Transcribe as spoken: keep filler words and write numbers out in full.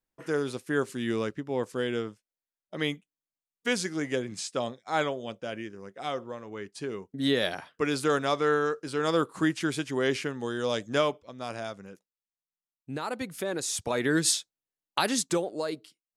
there's a fear for you. Like people are afraid of, I mean, physically getting stung. I don't want that either. Like I would run away too. Yeah. But is there another, is there another creature situation where you're like, nope, I'm not having it? Not a big fan of spiders. I just don't like